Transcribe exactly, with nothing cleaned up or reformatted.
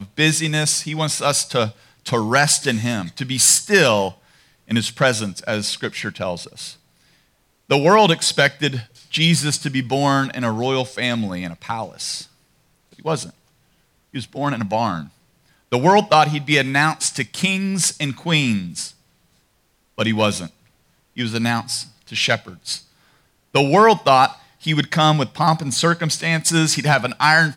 busyness. He wants us to, to rest in him, to be still in his presence, as Scripture tells us. The world expected Jesus to be born in a royal family in a palace. But he wasn't. He was born in a barn. The world thought he'd be announced to kings and queens, but he wasn't. He was announced to shepherds. The world thought he would come with pomp and circumstances. He'd have an iron